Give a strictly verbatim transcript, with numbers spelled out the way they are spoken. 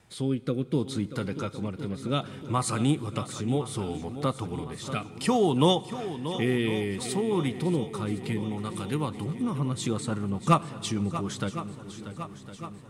そういったことをツイッターで書き込まれてますが、まさに私もそう思ったところでした。今日の、えー、総理との会見の中ではどんな話がされるのか注目をしたいと思います。